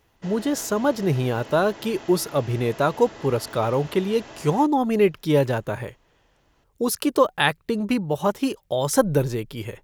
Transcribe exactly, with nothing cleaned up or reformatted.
मुझे समझ नहीं आता कि उस अभिनेता को पुरस्कारों के लिए क्यों नॉमिनेट किया जाता है। उसकी तो एक्टिंग भी बहुत ही औसत दर्जे की है।